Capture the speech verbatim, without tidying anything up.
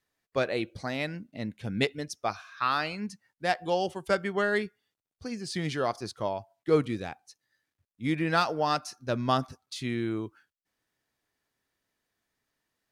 but a plan and commitments behind that goal for February, please, as soon as you're off this call, go do that. You do not want the month to